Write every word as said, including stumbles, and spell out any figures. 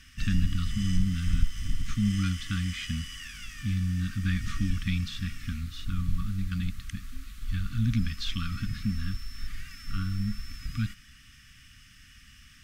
Tender does one uh, full rotation in about fourteen seconds, so I think I need to be yeah, a little bit slower than that. Um, but